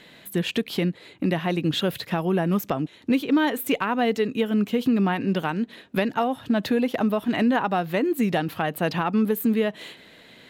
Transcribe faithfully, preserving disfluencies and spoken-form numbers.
Das Stückchen in der Heiligen Schrift, Carola Nussbaum. Nicht immer ist die Arbeit in ihren Kirchengemeinden dran, wenn auch natürlich am Wochenende. Aber wenn sie dann Freizeit haben, wissen wir,